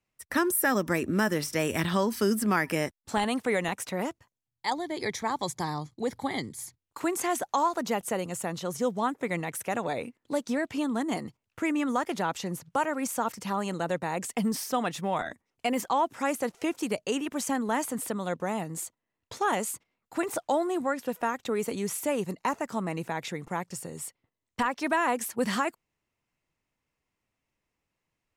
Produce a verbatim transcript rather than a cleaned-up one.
Come celebrate Mother's Day at Whole Foods Market. Planning for your next trip? Elevate your travel style with Quince. Quince has all the jet-setting essentials you'll want for your next getaway, like European linen, premium luggage options, buttery soft Italian leather bags, and so much more. And is all priced at fifty to eighty percent less than similar brands. Plus, Quince only works with factories that use safe and ethical manufacturing practices. Pack your bags with high